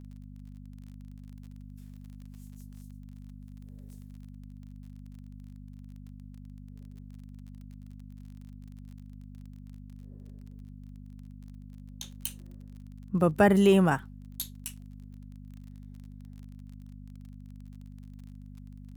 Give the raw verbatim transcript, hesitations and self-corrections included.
Babbar lema.